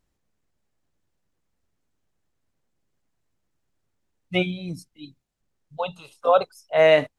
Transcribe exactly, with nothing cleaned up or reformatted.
Sim, sim. Muito históricos. É.